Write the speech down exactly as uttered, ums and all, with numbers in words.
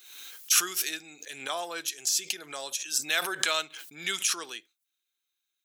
Truth in, in knowledge and seeking of knowledge is never done neutrally.